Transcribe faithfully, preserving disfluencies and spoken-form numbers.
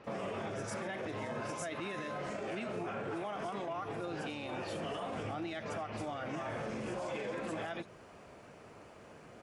It's connected here. It's this idea that we, we want to unlock those games on the Xbox One from having